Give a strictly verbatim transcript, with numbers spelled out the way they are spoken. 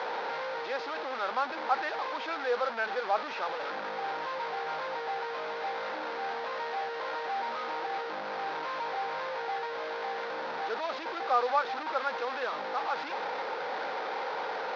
ਜਿਸ ਵਿੱਚ ਹੁਨਰਮੰਦ ਅਤੇ ਅਕੁਸ਼ਲ ਲੇਬਰ ਮੈਨੇਜਰ ਵਾਧੂ ਸ਼ਾਮਲ ਹਨ। ਜਦੋਂ ਅਸੀਂ ਕੋਈ ਕਾਰੋਬਾਰ ਸ਼ੁਰੂ ਕਰਨਾ ਚਾਹੁੰਦੇ ਹਾਂ ਤਾਂ ਅਸੀਂ